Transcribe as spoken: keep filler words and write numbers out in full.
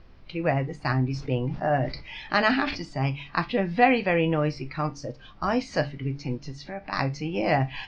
where the sound is being heard. And I have to say, after a very very noisy concert, I suffered with tinnitus for about a year.